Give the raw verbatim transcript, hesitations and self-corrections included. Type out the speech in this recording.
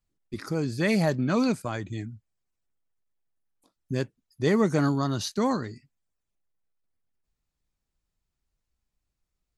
because they had notified him that they were going to run a story